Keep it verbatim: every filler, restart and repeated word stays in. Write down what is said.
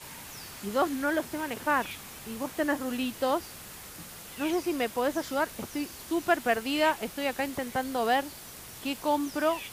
Y dos, no lo sé manejar. Y vos tenés rulitos. No sé si me podés ayudar. Estoy súper perdida. Estoy acá intentando ver qué compro